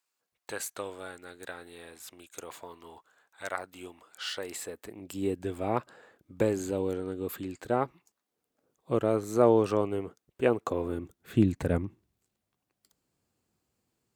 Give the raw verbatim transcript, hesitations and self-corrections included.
Testowe nagranie z mikrofonu Radium sześćset G dwa bez założonego filtra oraz z założonym piankowym filtrem.